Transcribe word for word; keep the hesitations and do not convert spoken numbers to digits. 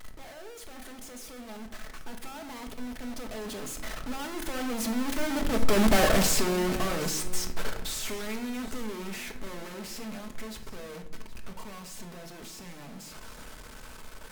The earliest references to him are far back in the primitive ages, long before he was usually depicted by Assyrian artists, straining at the leash or racing after his prey across the desert sands.